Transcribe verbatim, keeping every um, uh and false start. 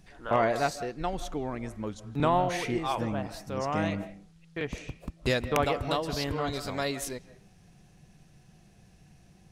No. Alright, that's it. No scoring is the most no bullshit is thing the best, in this right? game. Shush. Yeah, Do I get no scoring is amazing.